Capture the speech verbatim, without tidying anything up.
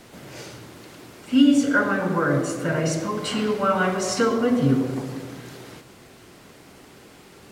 These are my words that I spoke to you while I was still with you,